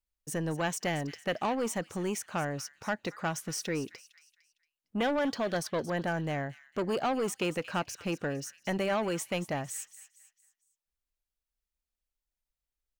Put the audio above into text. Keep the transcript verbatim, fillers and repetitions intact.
in the West End that always had police cars parked across the street. No one told us what went on there, but we always gave the cops papers, and they always thanked us.